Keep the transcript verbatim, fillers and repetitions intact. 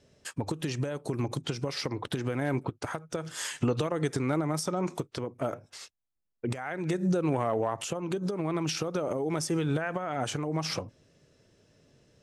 ما كنتش باكل، ما كنتش بشرب، ما كنتش بنام، كنت حتى لدرجة ان انا مثلا كنت ببقى جعان جدا وه- وعطشان جدا وانا مش راضي اقوم اسيب اللعبة عشان اقوم اشرب.